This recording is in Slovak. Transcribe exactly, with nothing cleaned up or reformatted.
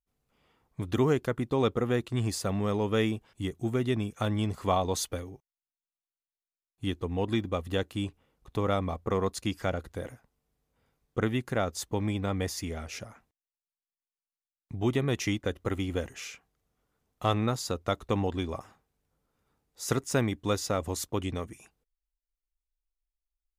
V druhej kapitole prvej knihy Samuelovej je uvedený Annín chválospev. Je to modlitba vďaky, ktorá má prorocký charakter. Prvýkrát spomína Mesiáša. Budeme čítať prvý verš. Anna sa takto modlila. Srdce mi plesá v Hospodinovi.